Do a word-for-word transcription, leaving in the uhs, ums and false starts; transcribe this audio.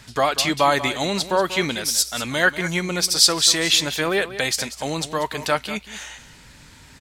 Brought to you by the Owensboro Humanists, an American Humanist Association affiliate based in Owensboro, Kentucky.